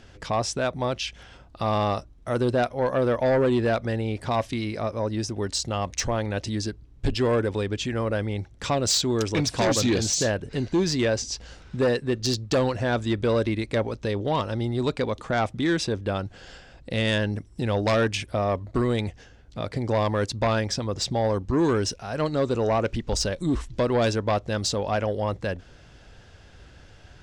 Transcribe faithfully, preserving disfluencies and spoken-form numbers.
cost that much. Uh, are there that, or are there already that many coffee, I'll, I'll use the word snob, trying not to use it pejoratively, but you know what I mean, connoisseurs, let's call them instead, enthusiasts that, that just don't have the ability to get what they want. I mean, you look at what craft beers have done, and, you know, large uh, brewing uh, conglomerates buying some of the smaller brewers. I don't know that a lot of people say, oof, Budweiser bought them, so I don't want that.